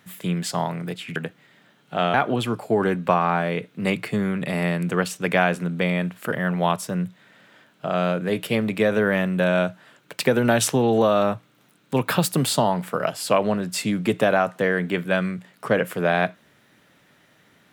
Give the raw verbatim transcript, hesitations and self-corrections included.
theme song that you heard. Uh, that was recorded by Nate Kuhn and the rest of the guys in the band for Aaron Watson. Uh, they came together and uh, put together a nice little uh, little custom song for us. So I wanted to get that out there and give them credit for that.